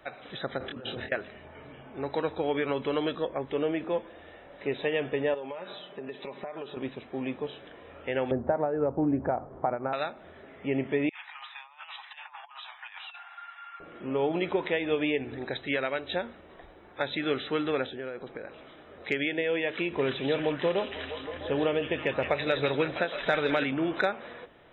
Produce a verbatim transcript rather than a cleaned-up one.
esa fractura social. No conozco gobierno autonómico, autonómico que se haya empeñado más en destrozar los servicios públicos, en aumentar la deuda pública para nada y en impedir que los ciudadanos obtengan buenos empleos. Lo único que ha ido bien en Castilla-La Mancha ha sido el sueldo de la señora de Cospedal, que viene hoy aquí con el señor Montoro, seguramente que a taparse las vergüenzas, tarde, mal y nunca,